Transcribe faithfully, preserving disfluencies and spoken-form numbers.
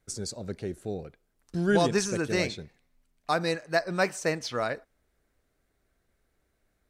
of a key forward. Brilliant well, this is the thing. I mean, that it makes sense, right?